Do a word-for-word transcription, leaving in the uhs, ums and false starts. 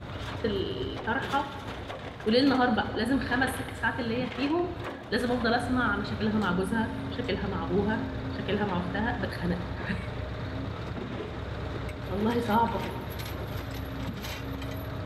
في الطرحه، وليل نهار بقى لازم خمس ست ساعات اللي هي فيهم لازم افضل اسمع مشاكلها مع جوزها، مشاكلها مع ابوها، مشاكلها مع اختها، بتخنق. والله صعبه.